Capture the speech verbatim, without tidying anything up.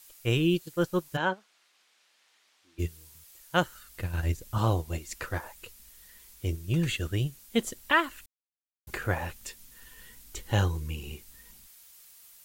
caged little dove? You tough guys always crack, and usually it's after cracked. Tell me,